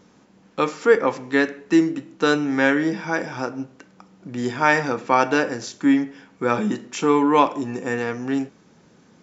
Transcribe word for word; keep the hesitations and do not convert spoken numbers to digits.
afraid of getting bitten, Mary hid behind her father and screamed while he threw rock in an